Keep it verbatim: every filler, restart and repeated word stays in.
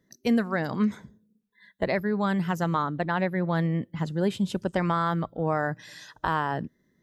in the room that everyone has a mom, but not everyone has a relationship with their mom or uh,